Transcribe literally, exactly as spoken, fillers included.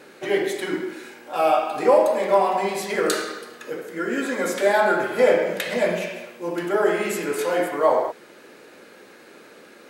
Jigs too. Uh, the opening on these here, if you're using a standard hinge, will be very easy to cipher out.